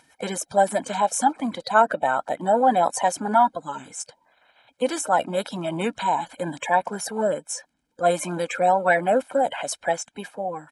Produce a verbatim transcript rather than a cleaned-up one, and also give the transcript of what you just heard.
It is pleasant to have something to talk about that no one else has monopolized. It is like making a new path in the trackless woods, blazing the trail where no foot has pressed before.